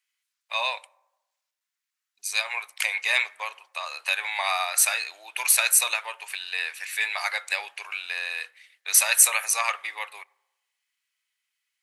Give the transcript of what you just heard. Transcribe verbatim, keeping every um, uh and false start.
اه، زامر كان جامد برضو بتاع تقريبا مع سعيد، ودور سعيد صالح برضو في ال- في الفيلم عجبني أوي الدور اللي اللي سعيد صالح ظهر بيه برضو.